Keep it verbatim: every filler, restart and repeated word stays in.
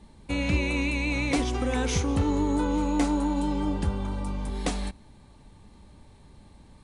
Прошу